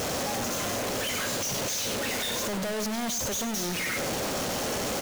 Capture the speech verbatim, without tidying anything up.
Когда узнаешь, скажи мне.